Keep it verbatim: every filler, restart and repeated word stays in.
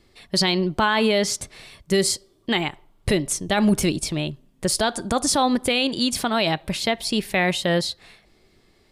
We zijn biased. Dus, nou ja, punt. Daar moeten we iets mee. Dus dat, dat is al meteen iets van, oh ja, perceptie versus